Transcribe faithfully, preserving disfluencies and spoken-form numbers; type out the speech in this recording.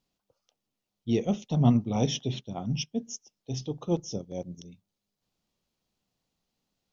Je öfter man Bleistifte anspitzt, desto kürzer werden sie.